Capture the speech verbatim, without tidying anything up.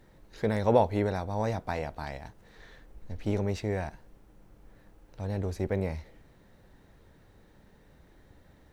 คือนายเขาบอกพี่ไปแล้วว่าอย่าไปอย่าไปอ่ะแต่พี่ก็ไม่เชื่อแล้วเนี่ยดูซิเป็นไง